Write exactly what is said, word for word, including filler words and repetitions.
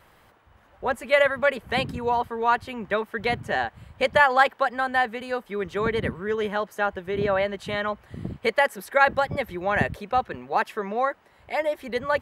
Once again, everybody, thank you all for watching. Don't forget to hit that like button on that video if you enjoyed it. It really helps out the video and the channel. Hit that subscribe button if you want to keep up and watch for more. And if you didn't like